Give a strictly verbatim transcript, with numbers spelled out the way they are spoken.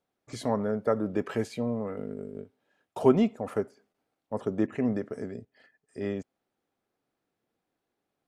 qui sont en état de dépression euh, chronique, en fait, entre déprime et, dépr- et, et